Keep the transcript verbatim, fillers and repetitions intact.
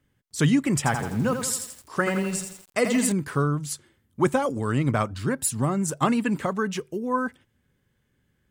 so you can tackle nooks, crannies, edges, and curves without worrying about drips, runs, uneven coverage, or